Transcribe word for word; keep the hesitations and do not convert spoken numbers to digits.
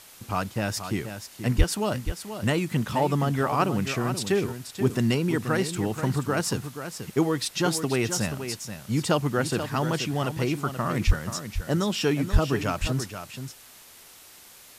Podcast Q. And guess what? And guess what? Now you can call now them can on your auto insurance, auto insurance too with the Name Your Price tool from Progressive. Progressive. It works just, it works the, way just the way it sounds. You tell Progressive, you tell Progressive how much you want to pay for car insurance, and they'll show you coverage options